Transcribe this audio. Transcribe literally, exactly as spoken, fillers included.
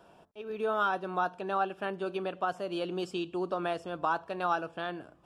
इस वीडियो में आज हम बात करने वाले फ्रेंड जो कि मेरे पास है Realme सी टू। तो मैं इसमें बात करने वाला हूँ फ्रेंड